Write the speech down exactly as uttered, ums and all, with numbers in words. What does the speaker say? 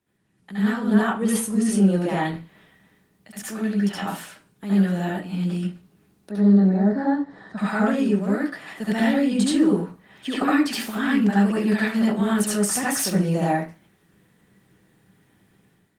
And I will not risk losing you again. It's going to be tough. I know that, Andy. But in America, the harder you work, the better you do. You aren't defined by what your government wants or expects from you there.